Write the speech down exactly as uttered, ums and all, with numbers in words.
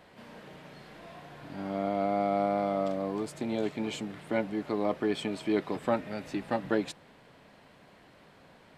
Uh, list any other condition to prevent vehicle operation of this vehicle. Front, let's see, front brakes.